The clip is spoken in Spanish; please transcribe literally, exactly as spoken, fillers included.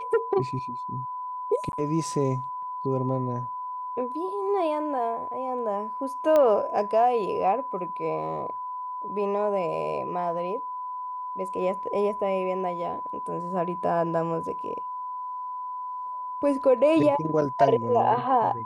Sí, sí, sí, sí. ¿Qué dice tu hermana? Bien, ahí anda, ahí anda. Justo acaba de llegar porque vino de Madrid. Ves que ella, est- ella está viviendo allá. Entonces ahorita andamos de que, pues con Del ella. tingo al tango, Arriba, ¿no? ajá.